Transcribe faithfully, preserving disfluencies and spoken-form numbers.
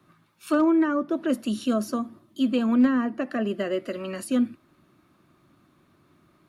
Fue un auto prestigioso y de una alta calidad de terminación.